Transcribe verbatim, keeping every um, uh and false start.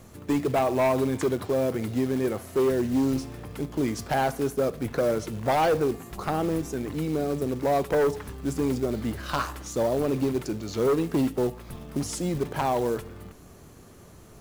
think about logging into the club and giving it a fair use, then please pass this up, because by the comments and the emails and the blog posts, this thing is going to be hot. So I want to give it to deserving people who see the power